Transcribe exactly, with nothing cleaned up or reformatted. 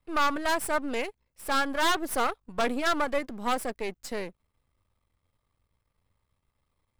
मामलासभमे सान्द्राभसँ बढ़िआँ मदति भऽ सकैत छै।